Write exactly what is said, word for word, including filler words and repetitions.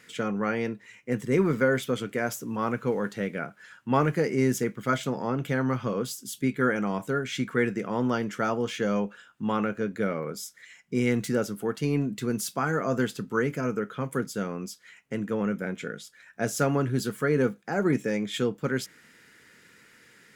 John Ryan, and today we have a very special guest, Monica Ortega. Monica is a professional on-camera host, speaker, and author. She created the online travel show Monica Goes in two thousand fourteen to inspire others to break out of their comfort zones and go on adventures. As someone who's afraid of everything, she'll put her